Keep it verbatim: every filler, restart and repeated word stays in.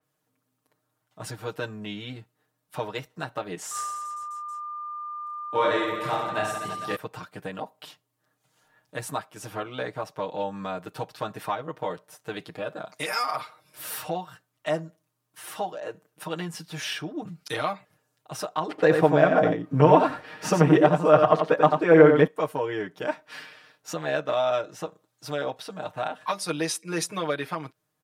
Altså, jeg har fått en ny favorittnettavis. Og jeg kan nesten ikke få takket deg nok. Jeg snakker selvfølgelig, Kasper, om The Top twenty-five Report til Wikipedia. Ja! For en, for en, for en institusjon. Ja. Altså, alt jeg får med meg nå, som jeg, altså, alt, alt jeg har glipp av forrige uke, som er da, som, som er oppsummert her. Altså, listen, listen over de fem